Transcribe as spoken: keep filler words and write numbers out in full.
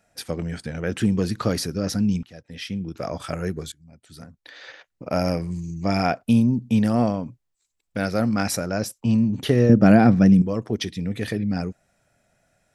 اتفاقی میفته، ولی تو این بازی کایسدو اصلا نیمکت نشین بود و آخرهای بازی اومد تو زمین و این اینا به نظر مسئله است. این که برای اولین بار پوچتینو که خیلی معروف